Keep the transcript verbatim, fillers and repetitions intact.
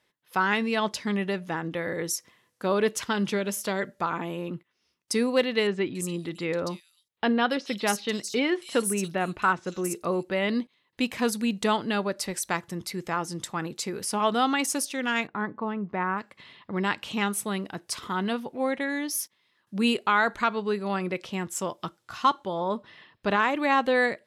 find the alternative vendors, go to Tundra to start buying, do what it is that you need to do. Another suggestion is to leave them possibly open because we don't know what to expect in two thousand twenty-two. So although my sister and I aren't going back and we're not canceling a ton of orders, we are probably going to cancel a couple, but I'd rather